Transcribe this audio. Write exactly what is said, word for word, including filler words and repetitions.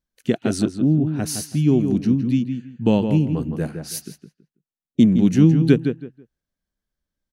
که از او هستی و وجودی باقی مانده است. این وجود